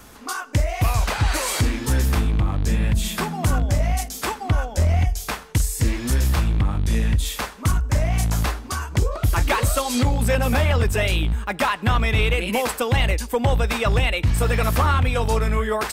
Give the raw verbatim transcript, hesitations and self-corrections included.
my bitch. Oh, sing with me, my bitch. Come on, my bitch, my bitch. Sing with me, my bitch. My bitch, my bitch. I got some news in the mail today. I got nominated, most talented from over the Atlantic. So they're gonna fly me over to New York